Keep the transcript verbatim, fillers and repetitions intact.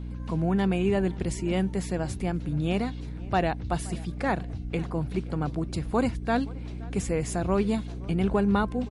como una medida del presidente Sebastián Piñera para pacificar el conflicto mapuche forestal que se desarrolla en el Gualmapu